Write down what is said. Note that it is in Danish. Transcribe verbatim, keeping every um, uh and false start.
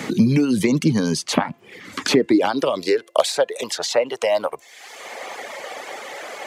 nødvendighedens tvang til at bede andre om hjælp. Og så er det interessante, der er, når du